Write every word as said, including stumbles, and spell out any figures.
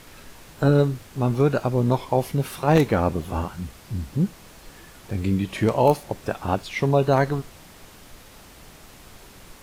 Ähm, man würde aber noch auf eine Freigabe warten. Mhm. Dann ging die Tür auf, ob der Arzt schon mal da gewesen